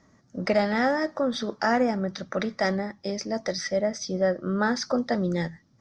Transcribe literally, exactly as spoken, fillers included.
Granada con su área metropolitana es la tercera ciudad más contaminada.